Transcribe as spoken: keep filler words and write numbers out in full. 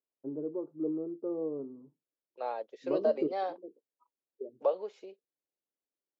Thunderbolts belum nonton. Nah, justru bagus tadinya tuh. Bagus sih.